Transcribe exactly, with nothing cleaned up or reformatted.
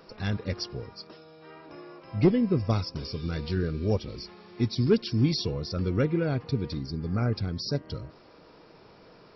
and exports. Given the vastness of Nigerian waters, its rich resource and the regular activities in the maritime sector,